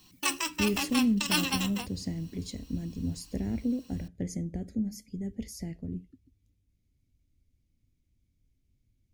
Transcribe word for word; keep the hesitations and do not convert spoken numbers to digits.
Il suo enunciato è molto semplice, ma dimostrarlo ha rappresentato una sfida per secoli.